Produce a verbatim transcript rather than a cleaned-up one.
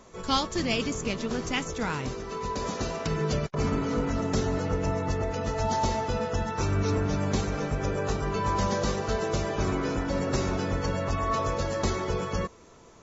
Call today to schedule a test drive.